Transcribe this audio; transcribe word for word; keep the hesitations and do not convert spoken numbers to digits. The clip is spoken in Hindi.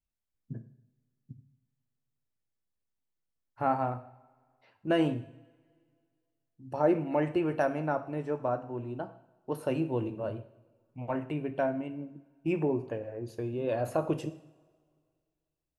हाँ हाँ। नहीं भाई, मल्टीविटामिन आपने जो बात बोली ना, वो सही बोली भाई। मल्टीविटामिन ही बोलते हैं इसे, ये ऐसा कुछ नहीं।